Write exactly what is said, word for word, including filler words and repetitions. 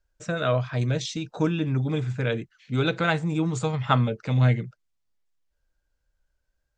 مثلا او هيمشي كل النجوم اللي في الفرقه دي. بيقول لك كمان عايزين يجيبوا مصطفى محمد كمهاجم.